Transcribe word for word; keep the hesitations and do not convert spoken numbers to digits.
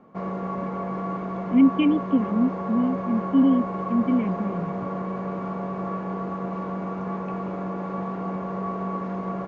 Anthony Clem was enslaved in the labyrinth.